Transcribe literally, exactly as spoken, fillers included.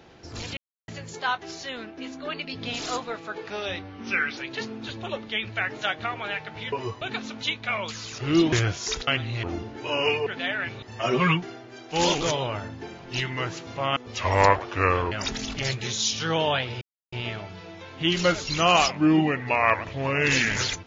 If it isn't stopped soon, it's going to be game over for good. Seriously, just just pull up game facts dot com on that computer. Look up some cheat codes. Who is find him? Oh, there and I don't know. Bulgar, you must find Taco and destroy him. He must not ruin my plan.